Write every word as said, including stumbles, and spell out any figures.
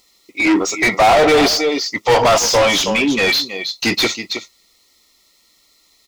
E você tem várias informações minhas que te, que te